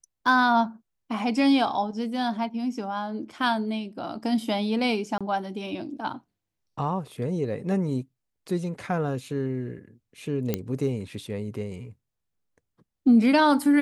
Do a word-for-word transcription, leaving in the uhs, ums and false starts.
啊，哎还真有，我最近还挺喜欢看那个跟悬疑类相关的电影的。哦，悬疑类。那你最近看了是是哪部电影？是悬疑电影？你知道，就是